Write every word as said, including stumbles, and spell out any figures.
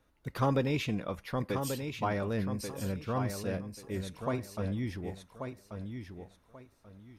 The combination of trumpets, combination violins, of trumpets, and a drum set is quite unusual. Quite unusual. Quite unusual.